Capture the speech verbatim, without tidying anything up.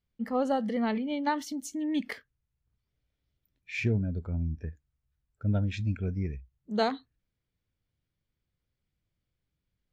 din cauza adrenalinei n-am simțit nimic. Și eu mi-aduc aminte. Când am ieșit din clădire. Da?